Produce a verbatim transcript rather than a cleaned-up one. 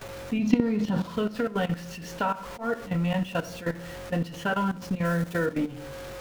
These areas have closer links to Stockport and Manchester than to settlements nearer Derby.